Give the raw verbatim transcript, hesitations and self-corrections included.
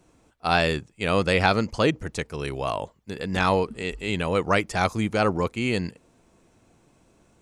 Uh, you know, they haven't played particularly well. Now, you know, at right tackle, you've got a rookie, and